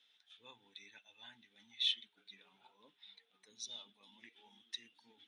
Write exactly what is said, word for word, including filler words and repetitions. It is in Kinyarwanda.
baburira abandi banyeshuri kugira ngo batazagwa muri uwo mutego